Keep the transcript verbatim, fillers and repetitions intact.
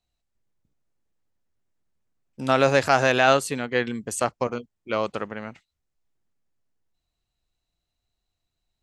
No los dejas de lado, sino que empezás por lo otro primero.